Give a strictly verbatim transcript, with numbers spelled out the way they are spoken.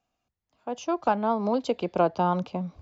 хочу канал мультики про танки